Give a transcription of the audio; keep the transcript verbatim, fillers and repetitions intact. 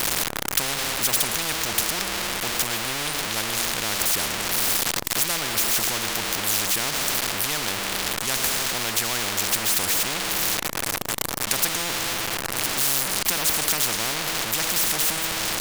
to zastąpienie podpór odpowiednimi dla nich reakcjami. Znamy już przykłady podpór z życia, wiemy, jak one działają w rzeczywistości, dlatego teraz pokażę Wam, w jaki sposób